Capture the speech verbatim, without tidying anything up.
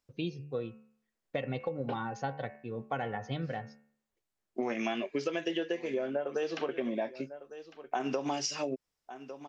físico y verme como más atractivo para las hembras. Uy, mano, justamente yo te quería hablar de eso porque mira que ando más aburrido